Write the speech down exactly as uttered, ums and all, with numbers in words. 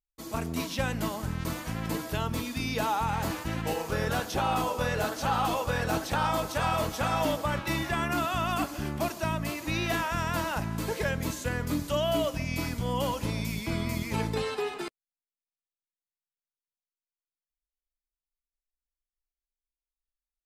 Partigiano, portami via. Oh vela ciao, vela ciao, vela ciao, ciao, ciao. Partigiano, portami via, che mi sento di morire.